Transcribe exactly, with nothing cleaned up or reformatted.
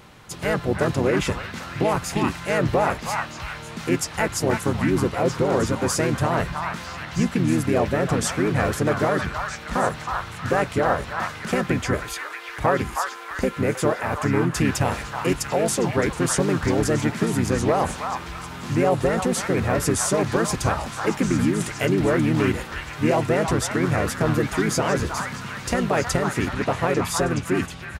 Ample ventilation, blocks heat and bugs. It's excellent for views of outdoors at the same time. You can use the Alvanto screen house in a garden, park, backyard, camping trips, parties, picnics, or afternoon tea time. It's also great for swimming pools and jacuzzis as well. The Alvanto screen house is so versatile, it can be used anywhere you need it. The Alvanto screen house comes in three sizes, ten by ten feet with a height of seven feet,